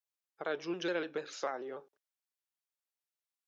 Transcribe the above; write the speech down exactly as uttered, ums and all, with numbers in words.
Raggiungere il bersaglio.